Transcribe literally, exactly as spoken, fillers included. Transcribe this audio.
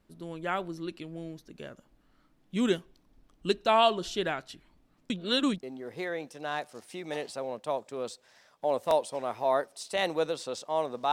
was doing, y'all was licking wounds together. You done licked all the shit out you. Literally. In your hearing tonight for a few minutes, I want to talk to us on the thoughts on our heart. Stand with us. Let's honor the Bible.